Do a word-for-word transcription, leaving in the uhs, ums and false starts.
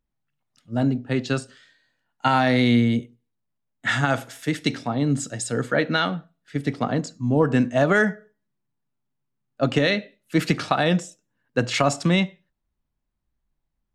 landing pages. I have fifty clients I serve right now, fifty clients, more than ever. Okay, fifty clients that trust me.